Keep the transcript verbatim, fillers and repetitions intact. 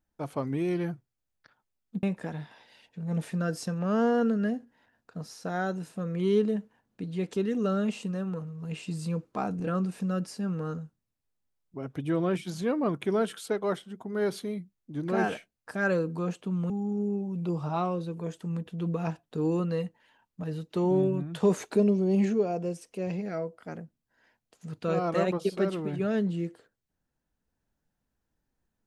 Da família. Bem, cara, chegando no final de semana, né? Cansado, família. Pedi aquele lanche, né, mano? Lanchezinho padrão do final de semana. Vai pedir um lanchezinho, mano? Que lanche que você gosta de comer assim, de Cara, noite? cara, eu gosto muito do House, eu gosto muito do Bartô, né? Mas eu tô, Uhum. tô ficando meio enjoado, essa que é a real, cara. Eu tô até Caramba, aqui pra te sério, pedir velho. uma dica.